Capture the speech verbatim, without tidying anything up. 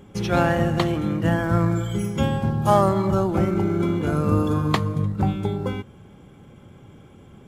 Driving down on the window.